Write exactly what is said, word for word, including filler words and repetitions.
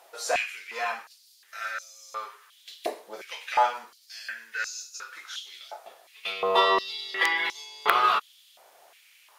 the Century V M uh, with a popcorn and uh, a pig squealer.